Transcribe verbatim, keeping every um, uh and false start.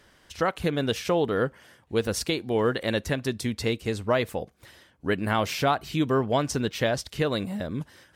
struck him in the shoulder with a skateboard and attempted to take his rifle. Rittenhouse shot Huber once in the chest, killing him.